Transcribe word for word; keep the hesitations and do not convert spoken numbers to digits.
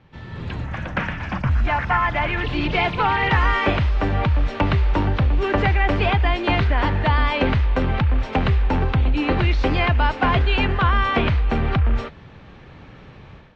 Я подарю тебе свой рай, в лучах рассвета нежно тай, и выше неба поднимай.